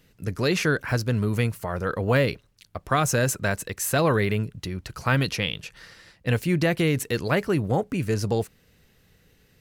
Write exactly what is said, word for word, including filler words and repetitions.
The glacier has been moving farther away, a process that's accelerating due to climate change. In a few decades, it likely won't be visible